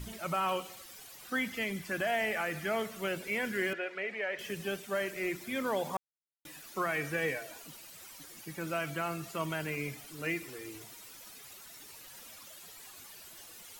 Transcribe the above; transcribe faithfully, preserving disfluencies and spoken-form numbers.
about preaching today, I joked with Andrea that maybe I should just write a funeral hymn for Isaiah, because I've done so many lately.